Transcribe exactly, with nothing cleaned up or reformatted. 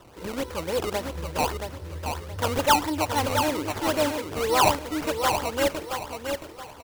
유니폼을 입었습니다. 경기장 한복판에는 스웨덴 국기와 흰색과 검의